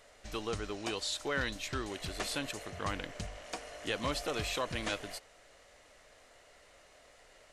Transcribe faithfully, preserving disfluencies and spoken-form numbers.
deliver the wheel square and true, which is essential for grinding. Yet most other sharpening methods